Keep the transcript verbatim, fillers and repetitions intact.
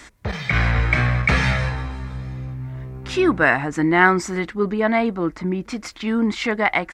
Cuba has announced that it will be unable to meet its June sugar export